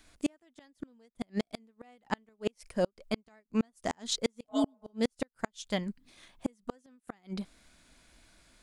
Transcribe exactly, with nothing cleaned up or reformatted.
The other gentleman with him, in the red under waistcoat and dark moustache, is the Honourable Mister Crushton, his bosom friend.